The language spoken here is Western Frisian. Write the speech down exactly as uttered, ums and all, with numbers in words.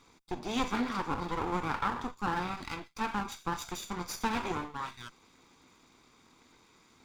De dieven hawwe ûnder oare autokollen en tabaksmaskers fan it stadion meinommen.